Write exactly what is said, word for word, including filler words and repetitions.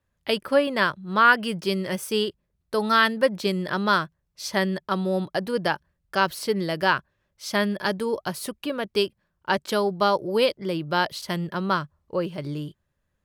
ꯑꯩꯈꯣꯏꯅ ꯃꯥꯒꯤ ꯖꯤꯟ ꯑꯁꯤ ꯇꯣꯉꯥꯟꯕ ꯖꯤꯟ ꯑꯃ ꯁꯟ ꯑꯃꯣꯝ ꯑꯗꯨꯗ ꯀꯥꯞꯁꯤꯜꯂꯒ ꯁꯟ ꯑꯗꯨ ꯑꯁꯨꯛꯀꯤ ꯃꯇꯤꯛ ꯑꯆꯧꯕ ꯋꯦꯠ ꯂꯩꯕ ꯁꯟ ꯑꯃ ꯑꯣꯏꯍꯜꯂꯤ꯫